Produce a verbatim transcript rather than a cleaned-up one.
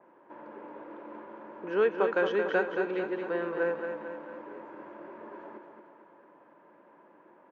Джой, покажи, как выглядит бэ эм вэ.